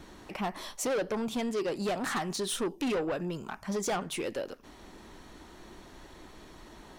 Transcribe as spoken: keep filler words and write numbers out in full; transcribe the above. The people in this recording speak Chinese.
看所有的冬天这个严寒之处必有文明嘛，他是这样觉得的。